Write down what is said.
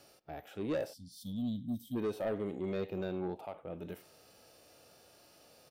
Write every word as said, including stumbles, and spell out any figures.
Actually, yes. So let me read through this argument you make, and then we'll talk about the difference.